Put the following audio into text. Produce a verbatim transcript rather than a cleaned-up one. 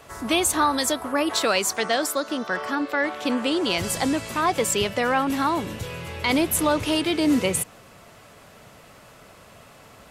This home is a great choice for those looking for comfort, convenience, and the privacy of their own home. And it's located in this